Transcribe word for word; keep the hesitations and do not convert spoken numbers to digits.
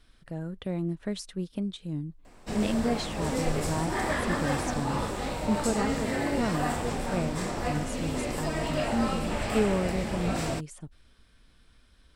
ago, during the first week in June, an English traveler arrived at Silverstone and put out with the corner, where, in the Swiss Island of Hungary, he ordered an early supper.